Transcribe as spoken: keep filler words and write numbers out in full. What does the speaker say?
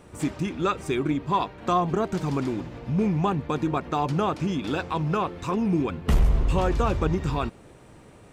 สิทธิและเสรีภาพตามรัฐธรรมนูญมุ่งมั่นปฏิบัติตามหน้าที่และอำนาจทั้งมวลภายใต้ปณิธาน